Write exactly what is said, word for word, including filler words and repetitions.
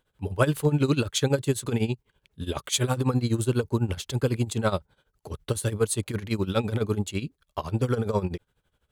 Mobile ఫోన్లు లక్ష్యంగా చేసుకుని లక్షలాది మంది యూజర్లకు నష్టం కలిగించిన కొత్త సైబర్ సెక్యూరిటీ ఉల్లంఘన గురించి ఆందోళనగా ఉంది.